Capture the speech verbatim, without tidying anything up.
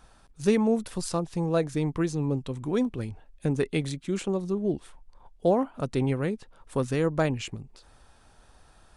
They moved for something like the imprisonment of Gwynplaine and the execution of the wolf, or, at any rate, for their banishment.